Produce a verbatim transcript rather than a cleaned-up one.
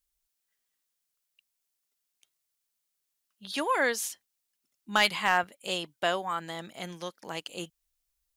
Yours might have a bow on them and look like a